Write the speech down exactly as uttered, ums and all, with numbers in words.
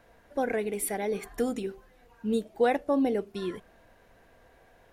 por regresar al estudio, mi cuerpo me lo pide.